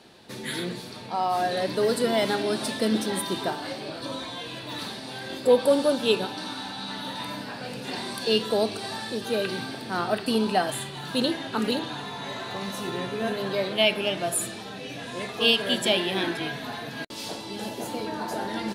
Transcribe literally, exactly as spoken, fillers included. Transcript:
और दो जो है ना वो चिकन चीज़ टिक्का। कोक कौन कौन पिएगा? एक कोक एक ही आएगी। हाँ, और तीन ग्लास पीनी अम्बी। कौन सी? रेगुलर? रेगुलर बस एक ही चाहिए। हाँ जी।